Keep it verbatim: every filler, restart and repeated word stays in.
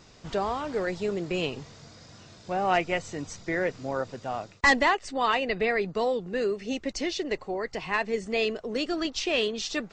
Dog or a human being? Well, I guess in spirit, more of a dog. And that's why, in a very bold move, he petitioned the court to have his name legally changed to